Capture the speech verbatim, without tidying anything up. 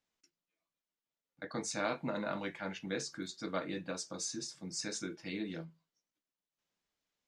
Bei Konzerten an der amerikanischen Westküste war er das Bassist von Cecil Taylor.